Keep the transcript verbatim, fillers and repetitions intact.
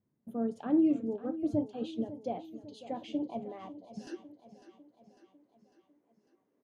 for its unusual representation of death, destruction, and madness.